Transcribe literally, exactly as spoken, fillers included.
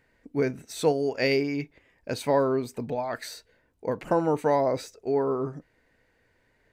with Sol A as far as the blocks, or Permafrost, or